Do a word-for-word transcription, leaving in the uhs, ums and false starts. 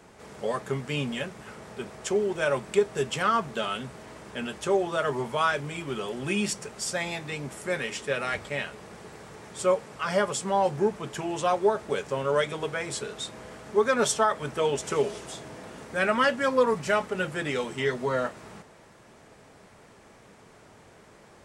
or convenient, the tool that'll get the job done, and the tool that'll provide me with the least sanding finish that I can. So I have a small group of tools I work with on a regular basis. We're going to start with those tools. Now there might be a little jump in the video here where